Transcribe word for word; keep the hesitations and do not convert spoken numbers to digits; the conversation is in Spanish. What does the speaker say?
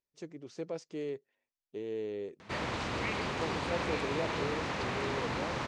hecho que tú sepas que, eh, autoridad, eh, ¿verdad?